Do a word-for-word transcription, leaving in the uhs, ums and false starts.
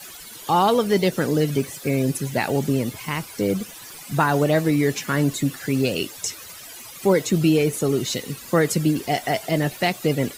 all of the different lived experiences that will be impacted by whatever you're trying to create for it to be a solution, for it to be a, a, an effective and